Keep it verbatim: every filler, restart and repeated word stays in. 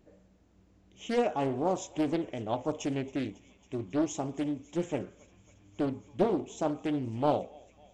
Here I was given an opportunity to do something different, to do something more.